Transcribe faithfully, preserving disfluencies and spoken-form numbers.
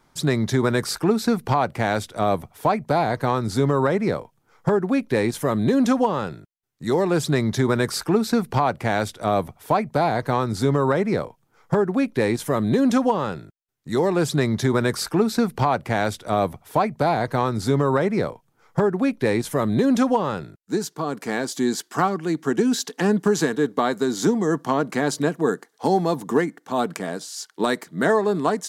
Listening to an exclusive podcast of Fight Back on Zoomer Radio. Heard weekdays from noon to one. You're listening to an exclusive podcast of Fight Back on Zoomer Radio. Heard weekdays from noon to one. You're listening to an exclusive podcast of Fight Back on Zoomer Radio. Heard weekdays from noon to one. This podcast is proudly produced and presented by the Zoomer Podcast Network, home of great podcasts like Marilyn Lightstone.